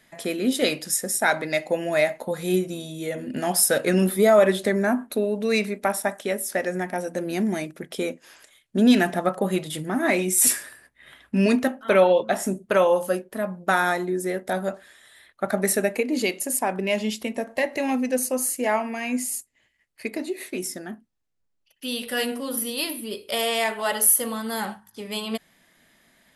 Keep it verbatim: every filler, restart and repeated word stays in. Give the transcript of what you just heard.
Aquele jeito, você sabe, né? Como é a correria. Nossa, eu não vi a hora de terminar tudo e vir passar aqui as férias na casa da minha mãe, porque, menina, tava corrido demais. Muita prova, Ah, assim, prova e trabalhos, e eu tava com a cabeça daquele jeito, você sabe, né? A gente tenta até ter uma vida social, mas fica difícil, né? fica, inclusive, é, agora essa semana que vem